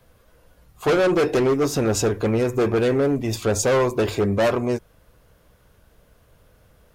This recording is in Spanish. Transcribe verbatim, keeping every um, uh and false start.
Fueron detenidos en las cercanías de Bremen disfrazados de gendarmes.